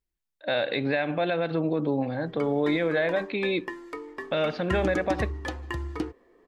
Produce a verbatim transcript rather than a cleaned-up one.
example अगर तुमको दूं मैं तो वो ये हो जाएगा कि अ, समझो मेरे पास एक